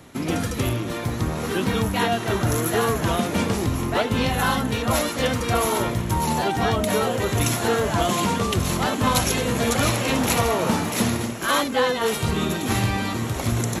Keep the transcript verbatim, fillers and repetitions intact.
Misty, just look at the world around you. Right here on the ocean floor, there's wonderful things around you. What more is you looking for? Under the sea.